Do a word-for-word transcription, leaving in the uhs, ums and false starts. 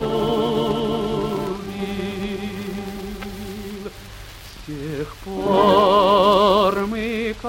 С тех пор мы